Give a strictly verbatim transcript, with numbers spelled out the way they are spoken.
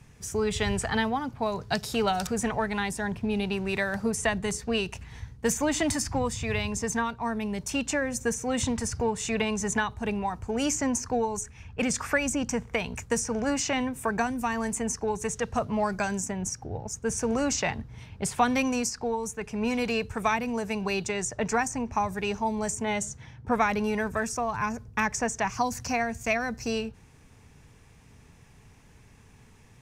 solutions. And I want to quote Akila, who's an organizer and community leader, who said this week, the solution to school shootings is not arming the teachers. The solution to school shootings is not putting more police in schools. It is crazy to think the solution for gun violence in schools is to put more guns in schools. The solution is funding these schools, the community, providing living wages, addressing poverty, homelessness, providing universal access to health care, therapy,